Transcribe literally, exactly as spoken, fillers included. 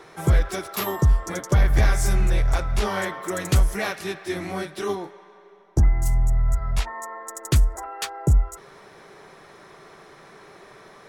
В этот круг мы повязаны одной игрой, но вряд ли ты мой друг.